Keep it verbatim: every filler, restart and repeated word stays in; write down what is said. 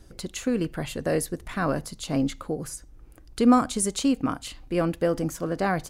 to truly pressure those with power to change course. Do marches achieve much beyond building solidarity?